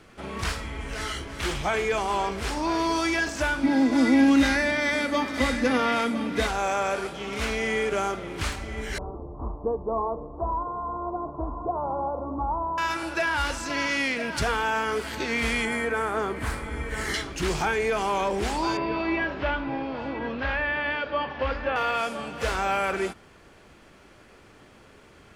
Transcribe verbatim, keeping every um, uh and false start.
تو هیاهوی زمونه با خودم درگیرم، صدا سرت شرمنده از این تأخیرم. تو هیاهوی زمونه با خودم درگیرم.